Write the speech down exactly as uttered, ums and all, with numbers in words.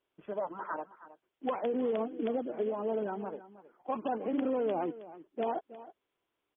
shabaab ma arag waa xiriir laga dhaxeeyo aan la mare qoftaan xiriir leeyahay